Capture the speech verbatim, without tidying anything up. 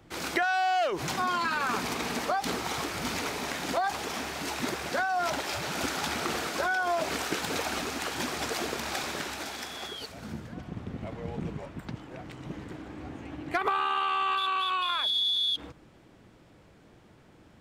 Go! Ah! Up! Up! Down! Down! And we're on the rock. Yeah. Come on!